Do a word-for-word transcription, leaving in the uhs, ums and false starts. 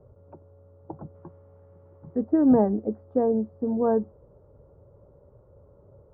The two men exchanged some words.